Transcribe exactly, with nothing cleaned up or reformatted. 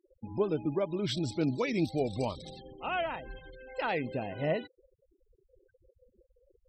Bullet, the revolution's been waiting for one. All right. Time to head.